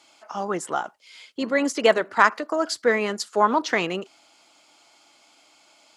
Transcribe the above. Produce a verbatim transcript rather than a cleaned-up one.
always love. He brings together practical experience, formal training,